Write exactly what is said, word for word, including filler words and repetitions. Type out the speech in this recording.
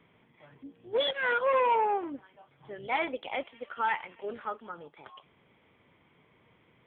We're home! So now they get out of the car and go and hug Mummy Pig.